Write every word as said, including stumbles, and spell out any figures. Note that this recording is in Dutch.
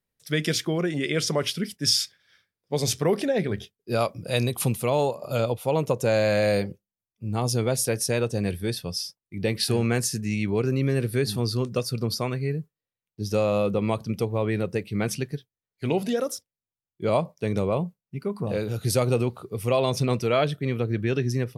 twee keer scoren in je eerste match terug. Het, is, het was een sprookje eigenlijk. Ja, en ik vond vooral uh, opvallend dat hij na zijn wedstrijd zei dat hij nerveus was. Ik denk, zo'n mensen die worden niet meer nerveus van zo, dat soort omstandigheden. Dus dat, dat maakt hem toch wel weer dat denk je menselijker. Geloofde jij dat? Ja, ik denk dat wel. Ik ook wel. Uh, je zag dat ook, vooral aan zijn entourage. Ik weet niet of je de beelden gezien hebt